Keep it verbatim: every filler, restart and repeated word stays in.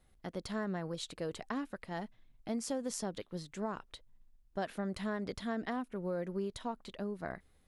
At the time I wished to go to Africa, and so the subject was dropped. But from time to time afterward we talked it over,